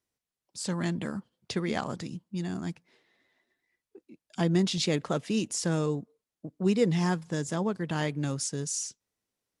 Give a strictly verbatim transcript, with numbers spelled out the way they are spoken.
surrender to reality. You know, like I mentioned, she had club feet. So we didn't have the Zellweger diagnosis